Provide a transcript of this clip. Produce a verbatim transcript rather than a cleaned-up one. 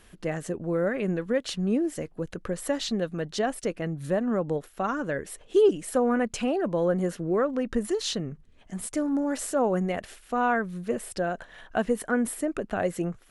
as it were, in the rich music with the procession of majestic and venerable fathers, he so unattainable in his worldly position, and still more so in that far vista of his unsympathizing